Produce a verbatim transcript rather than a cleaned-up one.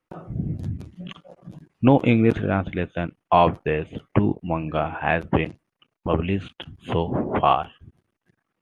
No English translation of these two manga has been published so far.